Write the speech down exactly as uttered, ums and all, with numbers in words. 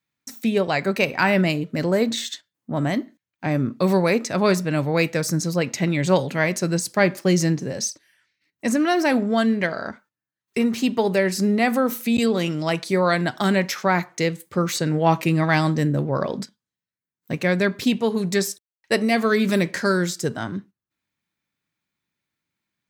feel like, okay, I am a middle-aged woman. I am overweight. I've always been overweight though, since I was like ten years old, right? So this probably plays into this. And sometimes I wonder, in people, there's never feeling like you're an unattractive person walking around in the world. Like, are there people who just, that never even occurs to them?